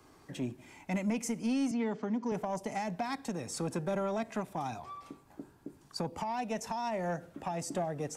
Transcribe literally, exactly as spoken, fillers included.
energy. And it makes it easier for nucleophiles to add back to this, so it's a better electrophile. So pi gets higher, pi star gets